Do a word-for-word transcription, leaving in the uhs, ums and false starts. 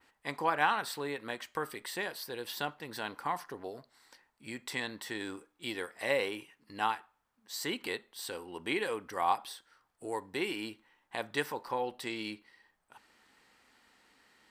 And quite honestly, it makes perfect sense that if something's uncomfortable, you tend to either A, not seek it, so libido drops, or B, have difficulty